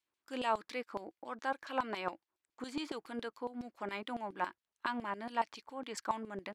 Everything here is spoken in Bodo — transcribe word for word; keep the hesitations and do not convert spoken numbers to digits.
गोलाव ट्रेखौ अर्डार खालामनायाव गुजि जौखोन्दोखौ मुंख'नाय दङब्ला आं मानो लाथिख' डिसकाउन्ट मोनदों?